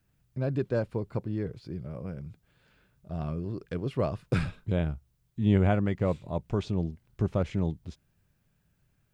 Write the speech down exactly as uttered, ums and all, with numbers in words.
And I did that for a couple of years, you know, and uh, it, was, it was rough. Yeah. You had to make a, a personal, professional